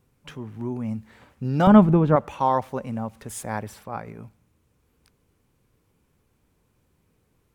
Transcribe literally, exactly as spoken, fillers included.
to ruin. None of those are powerful enough to satisfy you.